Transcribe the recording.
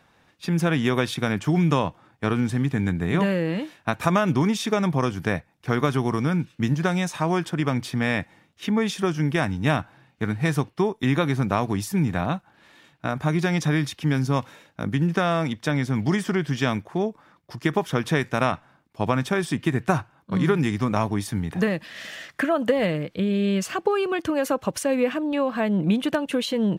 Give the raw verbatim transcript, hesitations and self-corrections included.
심사를 이어갈 시간을 조금 더 열어준 셈이 됐는데요. 네. 아, 다만 논의 시간은 벌어주되 결과적으로는 민주당의 사월 처리 방침에 힘을 실어준 게 아니냐 이런 해석도 일각에서 나오고 있습니다. 아, 박 의장이 자리를 지키면서 민주당 입장에서는 무리수를 두지 않고 국회법 절차에 따라 법안을 처리할 수 있게 됐다. 뭐 이런 음. 얘기도 나오고 있습니다. 네. 그런데 이 사보임을 통해서 법사위에 합류한 민주당 출신